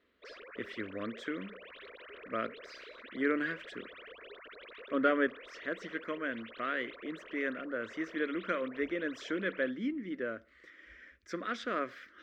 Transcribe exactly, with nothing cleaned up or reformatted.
if you want to, but you don't have to. Und damit herzlich willkommen bei Inspirieren anders. Hier ist wieder der Luca und wir gehen ins schöne Berlin wieder. Zum Ashraf.